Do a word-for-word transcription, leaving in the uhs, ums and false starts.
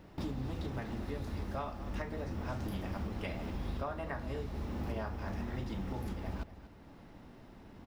กินไม่กินมันดินเรื่องก็ท่านก็จะสุขภาพดีนะครับคนแก่ก็แนะนำให้พยายามพาท่านไม่กินพวกนี้นะครับ